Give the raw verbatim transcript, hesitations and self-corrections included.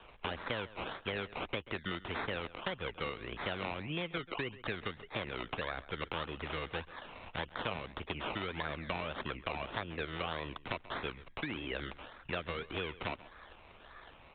I thought they expected me to sell probabilities, and I never could think of any till after the party was over. I tried to conceal my embarrassment by handing round cups of tea and never ill cups.